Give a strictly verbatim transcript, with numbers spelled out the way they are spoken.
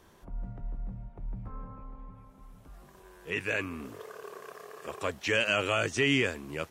إذن فقد جاء غازيا